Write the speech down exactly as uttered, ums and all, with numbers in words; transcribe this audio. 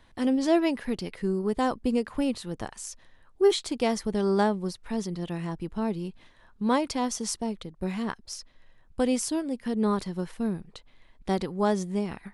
an observing critic who, without being acquainted with us, wished to guess whether love was present at our happy party, might have suspected, perhaps, but he certainly could not have affirmed, that it was there.